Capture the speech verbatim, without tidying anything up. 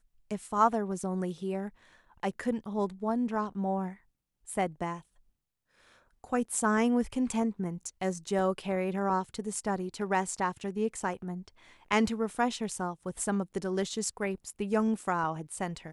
"If Father was only here, I couldn't hold one drop more," said Beth, quite sighing with contentment as Jo carried her off to the study to rest after the excitement and to refresh herself with some of the delicious grapes the Jungfrau had sent her.